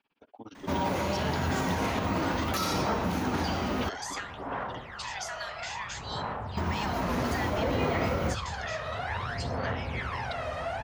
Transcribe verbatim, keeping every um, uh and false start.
La couche de métal.